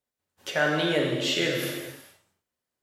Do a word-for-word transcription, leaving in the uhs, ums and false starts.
Kaninchen